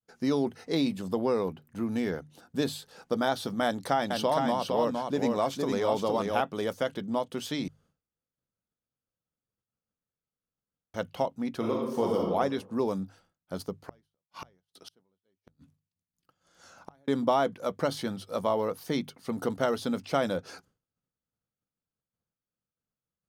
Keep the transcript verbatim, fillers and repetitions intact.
The old age of the world drew near. This the mass of mankind, mankind saw not, saw or not, living or lustily, living although lustily, unhappily affected not to see, had taught me to look for the widest ruin as the price of highest civilization. I had imbibed a prescience of our fate from comparison of China,